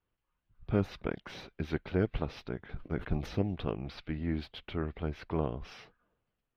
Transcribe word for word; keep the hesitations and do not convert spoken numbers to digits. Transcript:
Perspex is a clear plastic that can sometimes be used to replace glass.